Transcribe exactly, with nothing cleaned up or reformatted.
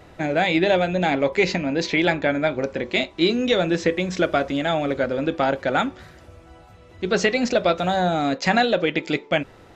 அதுதான் இதில் வந்து நான் லொக்கேஷன் வந்து ஸ்ரீலங்கான்னு தான் கொடுத்துருக்கேன். இங்கே வந்து செட்டிங்ஸில் பார்த்தீங்கன்னா உங்களுக்கு அதை வந்து பார்க்கலாம். இப்போ செட்டிங்ஸில் பார்த்தோன்னா சேனலில் போய்ட்டு கிளிக் பண்ணி